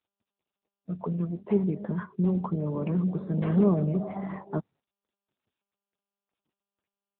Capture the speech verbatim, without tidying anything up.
akunda gutegeka no kuyobora, gusa nanone